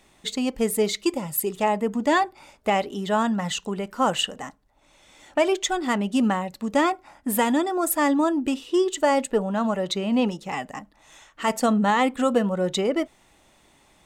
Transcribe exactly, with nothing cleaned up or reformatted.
رشته پزشکی تحصیل کرده بودن در ایران مشغول کار شدن. ولی چون همگی مرد بودن، زنان مسلمان به هیچ وجه به اونا مراجعه نمی کردن. حتی مرگ رو به مراجعه به